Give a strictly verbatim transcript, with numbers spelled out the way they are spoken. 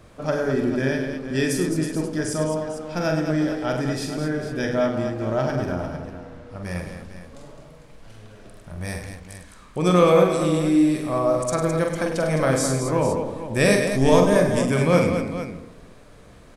하여 이르되 예수 그리스도께서 하나님의 아들이심을 내가 믿노라 하니라. 아멘. 아멘. 오늘은 이 어, 사도행전 팔 장의 말씀으로 내 구원의 믿음은